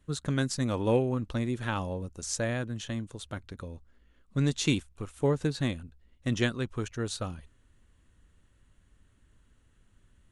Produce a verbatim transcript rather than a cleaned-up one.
was commencing a low and plaintive howl at the sad and shameful spectacle, when the chief put forth his hand and gently pushed her aside.